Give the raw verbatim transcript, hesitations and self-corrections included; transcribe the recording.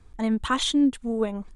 an impassioned wooing.